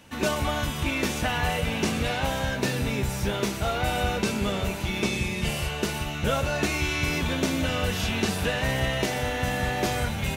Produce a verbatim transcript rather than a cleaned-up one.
The monkey's hiding underneath some other monkeys. Nobody even knows she's there.